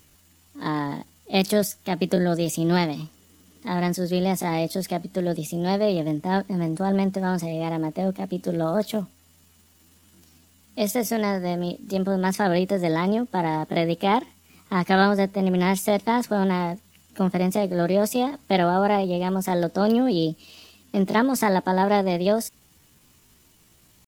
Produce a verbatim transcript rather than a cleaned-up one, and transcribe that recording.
a Hechos capítulo diecinueve. Abran sus Biblias a Hechos capítulo diecinueve y eventualmente vamos a llegar a Mateo capítulo ocho. Este es uno de mis tiempos más favoritos del año para predicar. Acabamos de terminar Cephas, fue una conferencia gloriosa, pero ahora llegamos al otoño y entramos a la palabra de Dios.